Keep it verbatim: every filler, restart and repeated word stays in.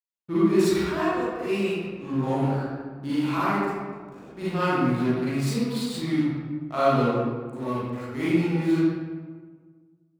To describe a loner, he hides behind music and he seems to uh, love creating music